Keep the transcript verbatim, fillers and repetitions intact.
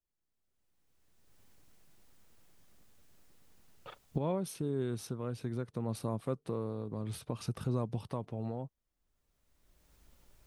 Ouais, ouais, c'est, c'est vrai, c'est exactement ça. En fait, euh, ben, le sport, c'est très important pour moi.